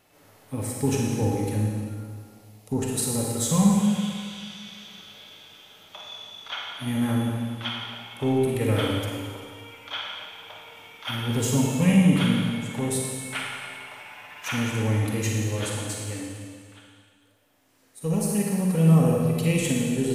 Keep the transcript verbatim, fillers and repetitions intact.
of pushing pull. You can push to select the song and then pull to get out of it. And with the song playing, you can of course change the orientation of the voice once again. So let's take a look at another application that uses